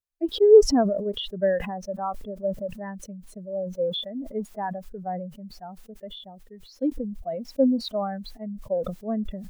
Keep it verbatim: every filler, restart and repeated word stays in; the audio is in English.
A curious habit which the bird has adopted with advancing civilization is that of providing himself with a sheltered sleeping place from the storms and cold of winter.